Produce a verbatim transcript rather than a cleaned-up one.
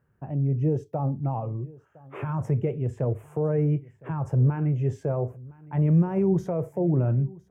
and you just don't know how to get yourself free, how to manage yourself, and you may also have fallen